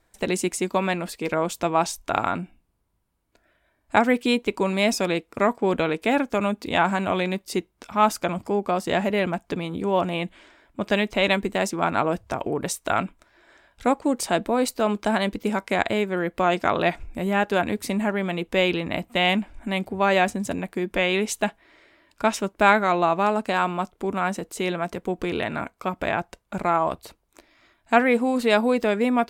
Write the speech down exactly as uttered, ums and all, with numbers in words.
siksi komennuskirousta vastaan. Harry kiitti, kun mies oli Rockwood oli kertonut, ja hän oli nyt sitten haaskanut kuukausia hedelmättömiin juoniin, mutta nyt heidän pitäisi vain aloittaa uudestaan. Rockwood sai poistua, mutta hänen piti hakea Avery paikalle, ja jäätyään yksin Harry meni peilin eteen. Hänen kuvaajaisensa näkyi peilistä. Kasvot pääkallaa valkeammat, punaiset silmät ja pupilleina kapeat raot. Harry huusi ja huitoi vimmat